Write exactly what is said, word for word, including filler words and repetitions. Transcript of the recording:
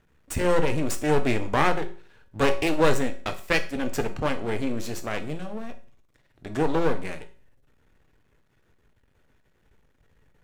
tell that he was still being bothered, but it wasn't affecting him to the point where he was just like, you know what? The good Lord got it.